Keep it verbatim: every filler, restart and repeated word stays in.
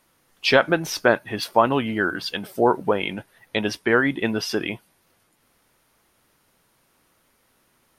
Chapman spent his final years in Fort Wayne and is buried in the city.